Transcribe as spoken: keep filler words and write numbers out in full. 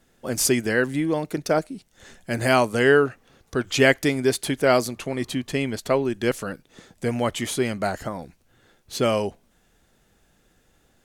and see their view on Kentucky and how they're projecting this two thousand twenty-two team is totally different than what you're seeing back home. So